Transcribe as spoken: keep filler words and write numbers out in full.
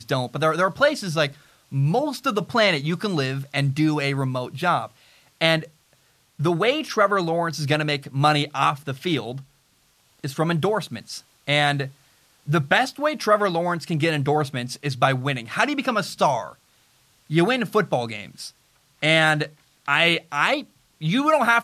don't. But there, there are places like most of the planet you can live and do a remote job. And the way Trevor Lawrence is going to make money off the field is from endorsements. And the best way Trevor Lawrence can get endorsements is by winning. How do you become a star? You win football games. And I, I, you don't have